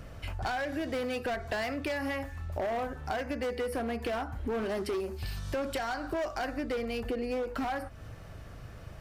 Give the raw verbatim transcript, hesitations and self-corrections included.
अर्घ देने का टाइम क्या है और अर्घ देते समय क्या बोलना चाहिए। तो चांद को अर्घ देने के लिए खास